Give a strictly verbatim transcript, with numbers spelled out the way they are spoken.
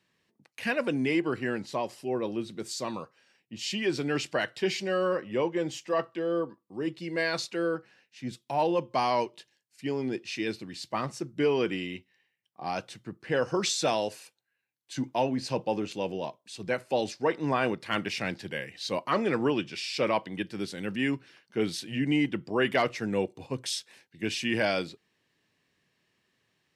kind of a neighbor here in South Florida, Elizabeth Sommer. She is a nurse practitioner, yoga instructor, Reiki master. She's all about feeling that she has the responsibility uh, to prepare herself to always help others level up. So that falls right in line with Time to Shine today. So I'm going to really just shut up and get to this interview because you need to break out your notebooks because she has